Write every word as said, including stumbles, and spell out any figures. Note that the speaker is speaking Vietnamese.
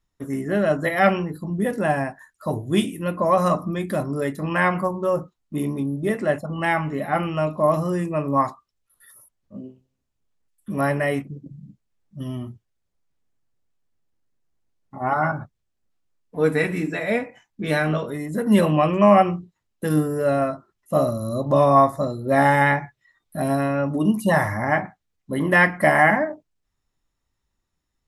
thì rất là dễ ăn, thì không biết là khẩu vị nó có hợp với cả người trong Nam không thôi, vì mình biết là trong Nam thì ăn nó có hơi ngọt ngọt. Ừ, ngoài này thì- ừ. À, ôi thế thì dễ, vì Hà Nội thì rất nhiều món ngon, từ ờ, phở bò, phở gà, à, bún chả, bánh đa cá.